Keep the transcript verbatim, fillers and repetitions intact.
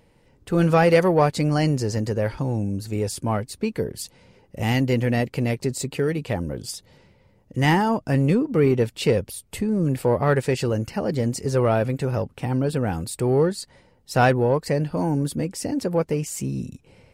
to invite ever-watching lenses into their homes via smart speakers and internet-connected security cameras. Now, a new breed of chips tuned for artificial intelligence is arriving to help cameras around stores, sidewalks, and homes make sense of what they see.